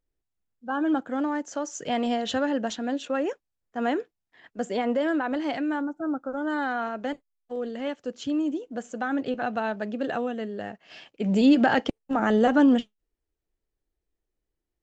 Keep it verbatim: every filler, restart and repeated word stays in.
باعمل مكرونة وايت صوص، يعني هي شبه البشاميل شوية. تمام. بس يعني دايما بعملها يا اما مثلا مكرونة بان، او اللي هي فوتوتشيني دي. بس بعمل ايه بقى, بقى بجيب الاول ال- الدقيق بقى كده مع اللبن، مش